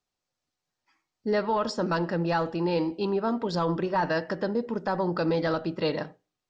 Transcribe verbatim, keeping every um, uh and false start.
Llavors em van canviar el tinent i m'hi van posar un brigada que també portava un camell a la pitrera.